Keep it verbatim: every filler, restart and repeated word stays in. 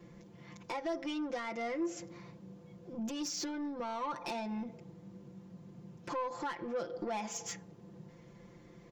Evergreen Gardens, Dishun Mall and Poh Huat Road West.